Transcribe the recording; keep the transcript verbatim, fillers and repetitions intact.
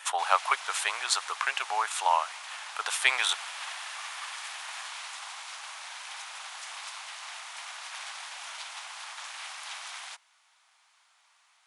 How quick the fingers of the printer boy fly, but the fingers of